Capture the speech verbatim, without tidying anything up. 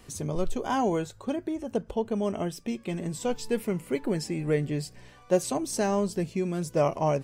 similar to ours, could it be that the Pokemon are speaking in such different frequency ranges that some sounds the humans that are